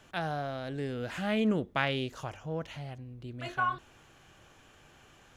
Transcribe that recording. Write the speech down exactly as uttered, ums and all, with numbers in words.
เอ่อหรือให้หนูไปขอโทษแทนดีไหมคะ